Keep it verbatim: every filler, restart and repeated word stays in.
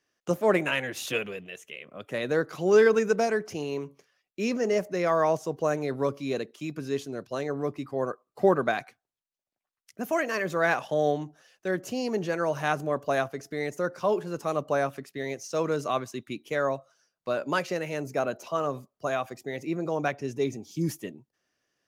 the 49ers should win this game, okay? They're clearly the better team, even if they are also playing a rookie at a key position. They're playing a rookie quarter, quarterback. The 49ers are at home. Their team in general has more playoff experience. Their coach has a ton of playoff experience. So does obviously Pete Carroll. But Mike Shanahan's got a ton of playoff experience, even going back to his days in Houston.